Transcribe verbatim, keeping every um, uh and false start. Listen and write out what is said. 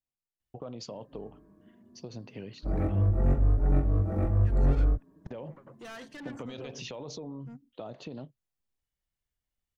Organisator. So sind die Richtung. Ja, cool. Ja. Ja, ich kenne. Und bei mir dreht sich alles um hm? die I T, ne?